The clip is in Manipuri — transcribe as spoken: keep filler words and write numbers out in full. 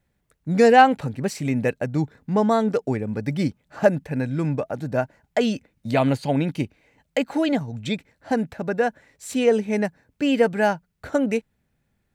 ꯉꯔꯥꯡ ꯐꯪꯈꯤꯕ ꯁꯤꯂꯤꯟꯗꯔ ꯑꯗꯨ ꯃꯃꯥꯡꯗ ꯑꯣꯏꯔꯝꯕꯗꯒꯤ ꯍꯟꯊꯅ ꯂꯨꯝꯕ ꯑꯗꯨꯗ ꯑꯩ ꯌꯥꯝꯅ ꯁꯥꯎꯅꯤꯡꯈꯤ꯫ ꯑꯩꯈꯣꯏꯅ ꯍꯧꯖꯤꯛ ꯍꯟꯊꯕꯗ ꯁꯦꯜ ꯍꯦꯟꯅ ꯄꯤꯔꯕ꯭ꯔꯥ ꯈꯪꯗꯦ꯫